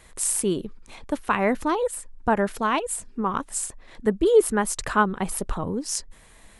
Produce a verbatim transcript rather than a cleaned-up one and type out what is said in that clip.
C. The fireflies, butterflies, moths. The bees must come, I suppose.